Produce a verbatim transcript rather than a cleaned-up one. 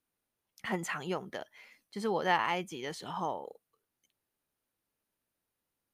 很常用的，就是我在埃及的时候